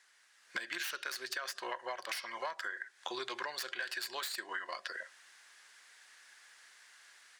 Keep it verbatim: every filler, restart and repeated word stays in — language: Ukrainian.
Найбільше те звитязство варто шанувати, коли добром закляті злості воювати.